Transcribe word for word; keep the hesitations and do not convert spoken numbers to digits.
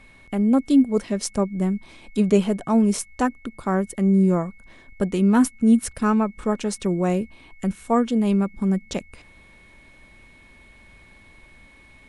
and nothing would have stopped them if they had only stuck to cards and New York, but they must needs come up Rochester way and forge a name upon a check.